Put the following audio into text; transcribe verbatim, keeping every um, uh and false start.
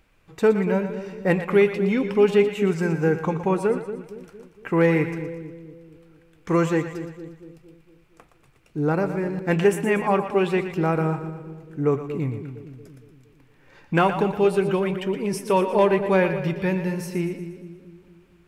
terminal and create new project using the composer. Create project Laravel, and let's name our project Lara Login. Now composer going to install all required dependency